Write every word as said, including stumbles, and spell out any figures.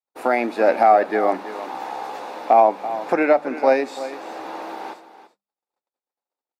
frames yet, how I do them. I'll put it up in place,